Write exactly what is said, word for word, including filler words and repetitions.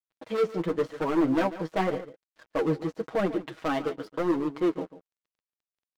hastened to this form and knelt beside it, but was disappointed to find it was only Tiggle.